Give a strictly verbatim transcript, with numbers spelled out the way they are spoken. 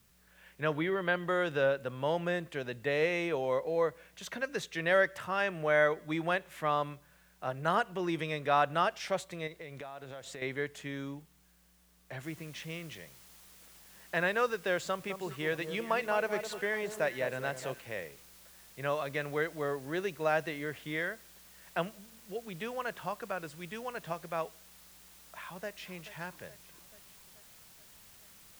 You know, we remember the, the moment or the day or, or just kind of this generic time where we went from uh, not believing in God, not trusting in, in God as our Savior, to everything changing. And I know that there are some people here that you might not have experienced that yet, and that's okay. You know, again, we're, we're really glad that you're here. And what we do want to talk about is we do want to talk about how that change happened.